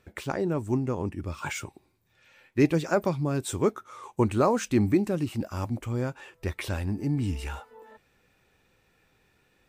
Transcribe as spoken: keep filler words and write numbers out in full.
kleiner Wunder und Überraschung. Lehnt euch einfach mal zurück und lauscht dem winterlichen Abenteuer der kleinen Emilia.